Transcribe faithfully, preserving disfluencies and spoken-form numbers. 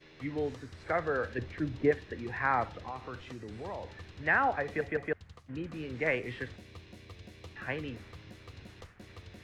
you will discover the true gifts that you have to offer to the world. Now I feel feel feel me being gay is just tiny